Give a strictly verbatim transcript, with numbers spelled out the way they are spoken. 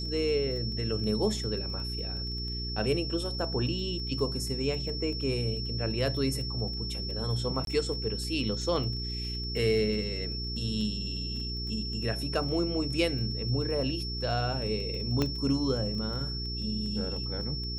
de, de los negocios de la mafia. Habían incluso hasta políticos que se veían gente que, que en realidad tú dices como, pucha, en verdad no son mafiosos, pero sí, lo son. Eh, y, y, y grafica muy, muy bien, es muy realista, eh, muy cruda además. Y, claro, claro.